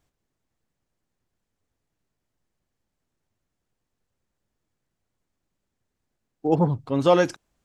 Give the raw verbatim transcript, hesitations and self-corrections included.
Uh, consola